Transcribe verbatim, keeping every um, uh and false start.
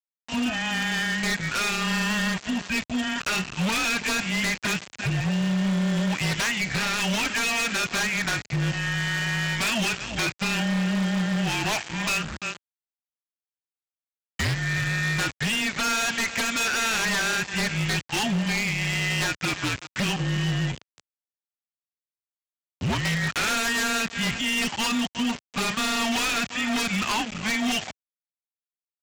أنفسكم أزواجا لتسكنوا إليها وجعل بينكم مودة ورحمة إن في ذلك لآيات لقوم يتفكرون ومن آياته خلق السماوات والأرض